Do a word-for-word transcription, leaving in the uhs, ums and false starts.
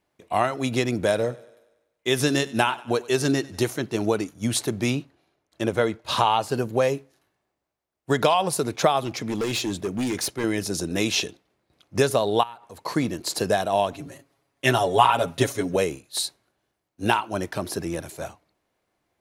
Aren't we getting better? Isn't it not what, isn't it different than what it used to be in a very positive way? Regardless of the trials and tribulations that we experience as a nation, there's a lot of credence to that argument in a lot of different ways, not when it comes to the N F L.